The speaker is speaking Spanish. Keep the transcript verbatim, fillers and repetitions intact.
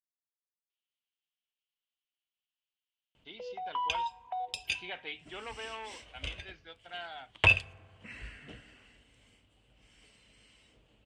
Sí, sí, tal cual. Fíjate, yo lo veo también desde otra...